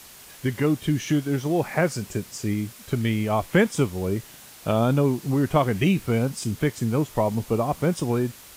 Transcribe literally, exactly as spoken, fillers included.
the go-to shooter. There's a little hesitancy to me offensively. Uh, I know we were talking defense and fixing those problems, but offensively,